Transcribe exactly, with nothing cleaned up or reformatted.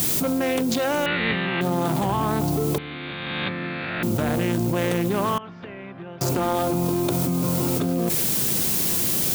An angel in your heart, that is where your Savior starts.